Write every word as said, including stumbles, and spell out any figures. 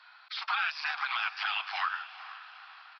Supply seven my teleporter.